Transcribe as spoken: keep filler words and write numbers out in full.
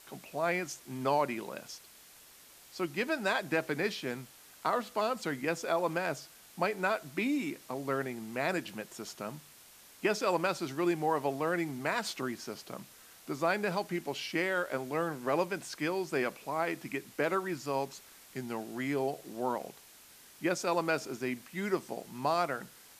compliance naughty list. So given that definition, our sponsor, Yes L M S, might not be a learning management system. Yes L M S is really more of a learning mastery system designed to help people share and learn relevant skills they apply to get better results in the real world. Yes L M S is a beautiful, modern,